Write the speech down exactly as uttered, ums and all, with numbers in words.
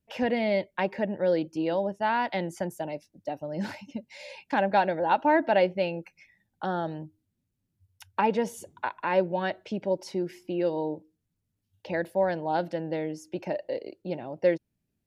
couldn't, I couldn't really deal with that. And since then I've definitely like kind of gotten over that part. But I think, um, I just, I want people to feel cared for and loved. And there's, because, you know, there's